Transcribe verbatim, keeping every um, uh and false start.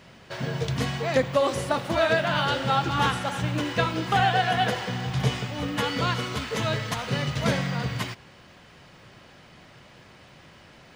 Qué cosa fuera la masa sin café, una masa suelta de cuerda.